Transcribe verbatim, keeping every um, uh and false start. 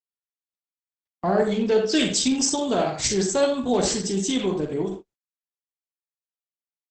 而赢得最轻松的是三破世界纪录的刘